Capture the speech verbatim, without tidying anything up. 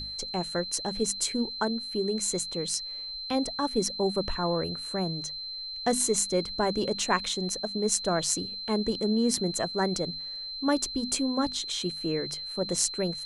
efforts of his two unfeeling sisters and of his overpowering friend. Assisted by the attractions of Miss Darcy and the amusements of London, might be too much, she feared, for the strength